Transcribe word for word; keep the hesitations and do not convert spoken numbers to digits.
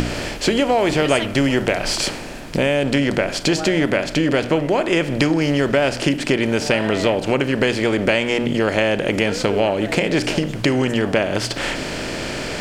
So you've always heard, like, do your best. And do your best. Just do your best. Do your best. But what if doing your best keeps getting the same results? What if you're basically banging your head against a wall? You can't just keep doing your best.